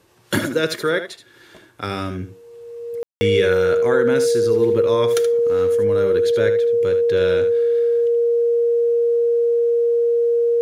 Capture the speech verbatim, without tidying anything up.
That's correct. Um, the uh, R M S is a little bit off uh, from what I would expect, but uh,